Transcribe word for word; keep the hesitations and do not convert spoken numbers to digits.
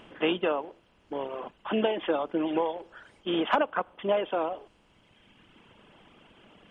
레이저, 뭐 컨덴서 등 뭐 이 산업 각 분야에서